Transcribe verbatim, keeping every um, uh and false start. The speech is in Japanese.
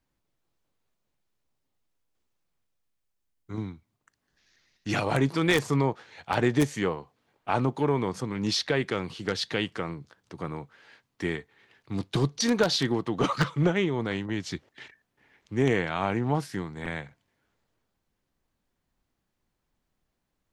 うん。いや、割とね、その、あれですよ。あの頃のその西会館、東会館とかの、で、もうどっちが仕事かわかんないようなイメージ、ねえ、ありますよね。